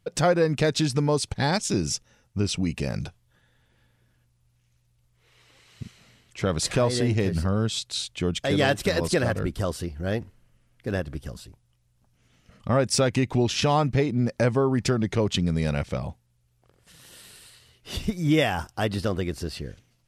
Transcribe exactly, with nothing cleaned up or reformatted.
tight end catches the most passes this weekend? Travis Kelce, Hayden Hurst, George Kittle. Uh, yeah, it's, it's going to have to be Kelce, right? Going to have to be Kelce. All right, Psychic. Will Sean Payton ever return to coaching in the N F L? Yeah, I just don't think it's this year.